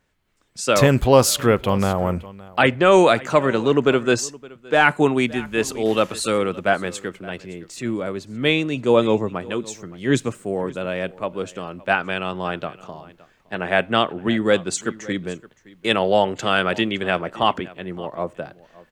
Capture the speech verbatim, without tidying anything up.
So ten plus script on that one. I know I covered a little bit of this back when we did this old episode of the Batman script from nineteen eighty-two. I was mainly going over my notes from years before that I had published on batman online dot com, and I had not reread the script treatment in a long time. I didn't even have my copy anymore of that.